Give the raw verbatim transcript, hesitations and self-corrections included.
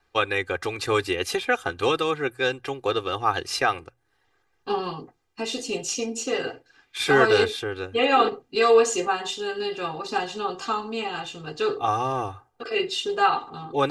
过那个中秋节，其实很多都是跟中国的文化很像的。嗯，还是挺亲切的。然是的，后也是的。也有也有我喜欢吃的那种，我喜欢吃那种汤面啊什么，就啊，可以吃到。嗯。我